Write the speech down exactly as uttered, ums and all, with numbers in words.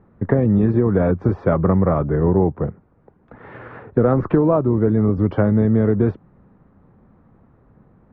якая не з'яўляецца сябрам Рады Еўропы. Іранскія ўлады ўвялі надзвычайныя меры бяспекі